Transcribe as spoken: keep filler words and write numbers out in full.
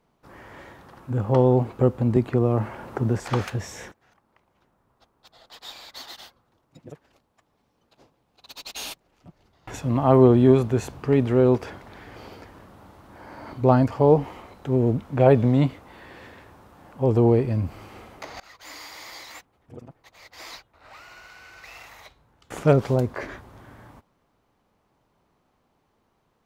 the hole perpendicular to the surface. So now I will use this pre-drilled blind hole to guide me all the way in. Felt like